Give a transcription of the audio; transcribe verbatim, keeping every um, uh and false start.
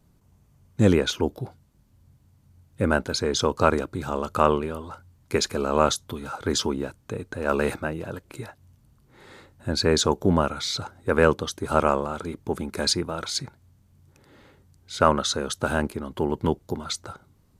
Neljäs luku. Emäntä seisoo karjapihalla kalliolla, keskellä lastuja, risujätteitä ja lehmänjälkiä. Hän seisoo kumarassa ja veltosti harallaan riippuvin käsivarsin. Saunassa, josta hänkin on tullut nukkumasta,